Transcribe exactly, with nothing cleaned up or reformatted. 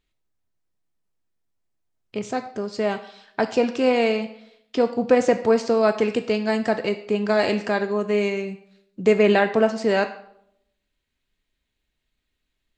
Exacto, o sea, aquel que, que ocupe ese puesto, aquel que tenga, encar- eh, tenga el cargo de, de velar por la sociedad.